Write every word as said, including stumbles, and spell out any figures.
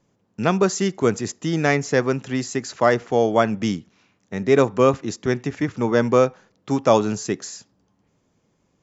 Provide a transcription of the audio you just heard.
Number sequence is T nine seven three six five four one B and date of birth is twenty-fifth November two thousand six.